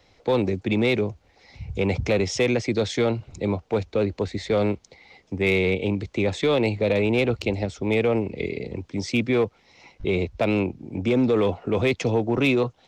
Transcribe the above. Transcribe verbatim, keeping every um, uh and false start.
Responde primero en esclarecer la situación. Hemos puesto a disposición de investigaciones, carabineros, quienes asumieron, eh, en principio, eh, están viendo los, los hechos ocurridos.